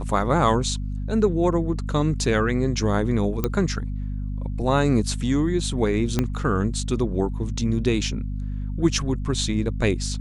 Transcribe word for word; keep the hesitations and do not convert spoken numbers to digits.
five hours, and the water would come tearing and driving over the country, applying its furious waves and currents to the work of denudation, which would proceed apace.